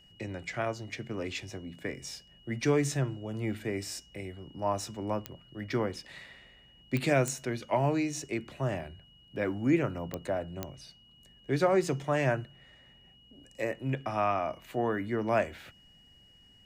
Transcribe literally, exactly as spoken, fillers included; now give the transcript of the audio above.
in the trials and tribulations that we face. Rejoice Him when you face a loss of a loved one. Rejoice. Because there's always a plan that we don't know, but God knows. There's always a plan uh, for your life.